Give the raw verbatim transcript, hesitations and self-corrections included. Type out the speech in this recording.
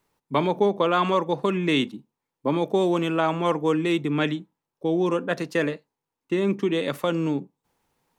Bamako ko laamorgo hol leydi. Bamako woni laamorgo leydi Mali ko wuro ɗate cele teŋtuɗe e fannu